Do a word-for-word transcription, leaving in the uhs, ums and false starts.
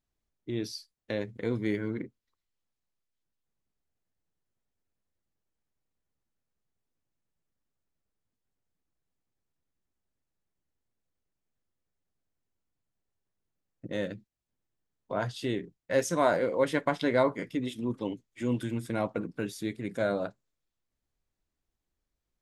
Isso. É, eu vi, eu vi. É, parte. É, sei lá, eu achei a parte legal que, que eles lutam juntos no final pra, pra destruir aquele cara lá.